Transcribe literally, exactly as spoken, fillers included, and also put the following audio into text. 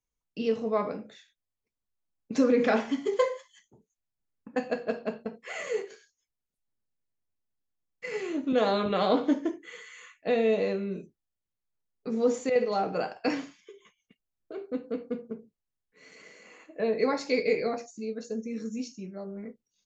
Ia roubar bancos. Estou a brincar. Não, não. Ahm, vou ser ladra. Ah, eu acho que, é- eu acho que seria bastante irresistível, não é?